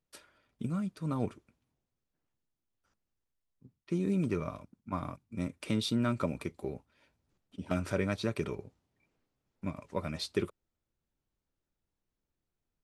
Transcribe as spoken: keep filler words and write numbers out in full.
意外と治る。っていう意味では、まあね、検診なんかも結構批判されがちだけど、まあわかんない、知ってるか。